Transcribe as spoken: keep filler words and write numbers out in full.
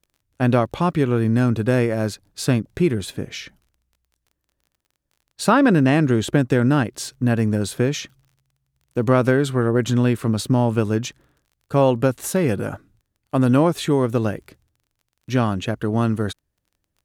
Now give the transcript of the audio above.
and are popularly known today as Saint Peter's fish. Simon and Andrew spent their nights netting those fish. The brothers were originally from a small village called Bethsaida, on the north shore of the lake. John chapter one verse.